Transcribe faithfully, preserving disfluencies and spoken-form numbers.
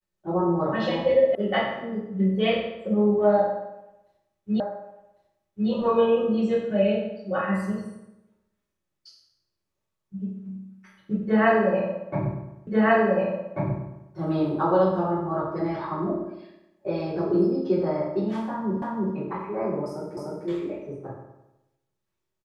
طبعا ما عشان اعرفش. كده الأكل بالذات هو ليه ليه مواعيد، ليه ذكريات وأحاسيس بتديها لنا يعني بتديها لنا يعني. تمام، اولا طبعا هو ربنا يرحمه. آه طب قولي لي كده، ايه مثلا الاكله اللي وصلت وصلت لك الاحساس ده؟